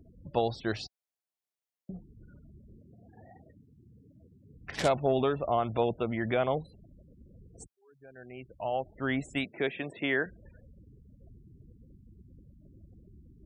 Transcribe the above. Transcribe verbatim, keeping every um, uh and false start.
bolster cup holders on both of your gunnels. Storage underneath all three seat cushions here.